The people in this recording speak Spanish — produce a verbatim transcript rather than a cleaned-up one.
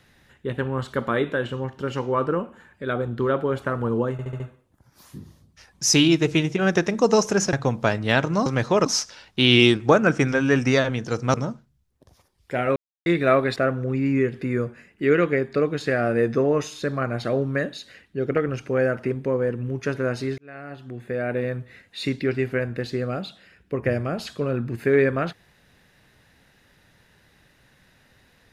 y hacemos una escapadita y somos tres o cuatro, la aventura puede estar muy guay. Sí, definitivamente. Tengo dos, tres en acompañarnos, mejor. Y bueno, al final del día, mientras más, ¿no? Claro, sí, claro que estar muy divertido. Y yo creo que todo lo que sea de dos semanas a un mes, yo creo que nos puede dar tiempo a ver muchas de las islas, bucear en sitios diferentes y demás, porque además con el buceo y demás